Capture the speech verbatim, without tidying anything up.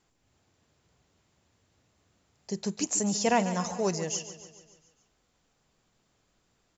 ты тупица нихера не находишь